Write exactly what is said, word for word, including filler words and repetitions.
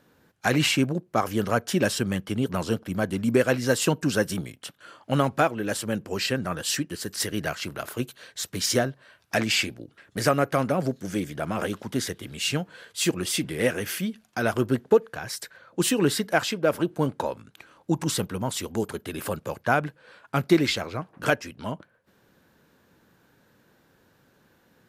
Ali Chebou parviendra-t-il à se maintenir dans un climat de libéralisation tous azimuts? On en parle la semaine prochaine dans la suite de cette série d'Archives d'Afrique spéciale Ali Chebou. Mais en attendant, vous pouvez évidemment réécouter cette émission sur le site de R F I à la rubrique podcast ou sur le site archives d'afrique point com ou tout simplement sur votre téléphone portable en téléchargeant gratuitement